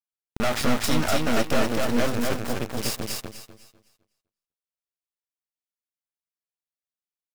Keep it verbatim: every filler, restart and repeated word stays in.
L'Argentine atteint les quarts de finale de cette compétition.